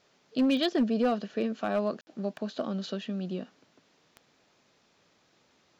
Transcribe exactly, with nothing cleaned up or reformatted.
Images and video of the famed fireworks were posted on the social media.